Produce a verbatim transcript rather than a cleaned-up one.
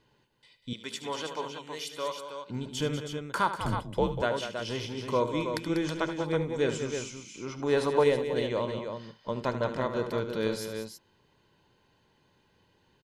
I być może powinieneś to niczym kap oddać rzeźnikowi, który, że tak powiem, wiesz, już, już mu jest obojętny i on, on tak naprawdę to, to jest